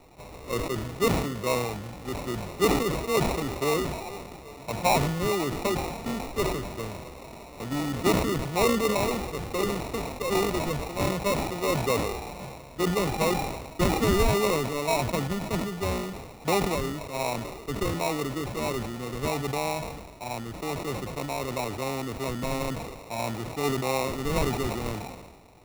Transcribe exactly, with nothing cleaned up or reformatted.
Uh, this is, um, this is, this is good, sisters. I'm talking here with such two citizens. Uh, this is Monday night, the thirty-sixth day of the Manifesto Red Gutter. Good luck, folks. Just say, yeah, look, uh, I do think it's going both ways. Um, they came out with a good strategy, you know, they held the ball, um, they forced us to come out of our zone, to play man, um, just throw the ball, they had a good game.